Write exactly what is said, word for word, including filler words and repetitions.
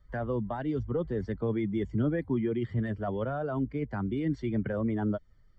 dado varios brotes de COVID diecinueve cuyo origen es laboral, aunque también siguen predominando